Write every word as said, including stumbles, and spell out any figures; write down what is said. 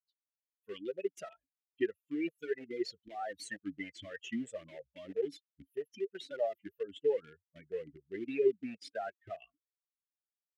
For a limited time, get a free thirty-day supply of Super Beats Heart Chews on all bundles and fifteen percent off your first order by going to radio beats dot com.